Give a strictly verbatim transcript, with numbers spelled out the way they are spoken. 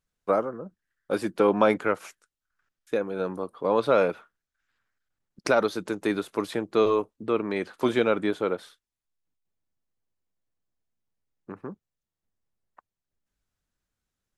Raro, ¿no? Así todo Minecraft. Sí, a mí tampoco. Vamos a ver. Claro, setenta y dos por ciento dormir, funcionar diez horas. Ujú.